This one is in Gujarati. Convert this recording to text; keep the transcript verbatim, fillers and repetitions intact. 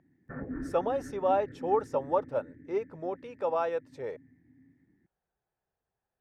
સમય સિવાય છોડ સંવર્ધન એક મોટી કવાયત છે.